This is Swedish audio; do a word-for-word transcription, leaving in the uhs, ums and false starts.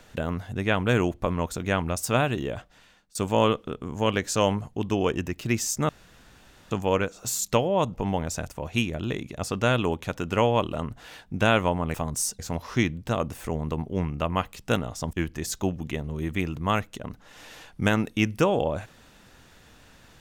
den, det gamla Europa men också gamla Sverige, så var, var liksom, och då i det kristna, så var det stad på många sätt var helig. Alltså där låg katedralen, där var man fanns liksom skyddad från de onda makterna som ute i skogen och i vildmarken. Men idag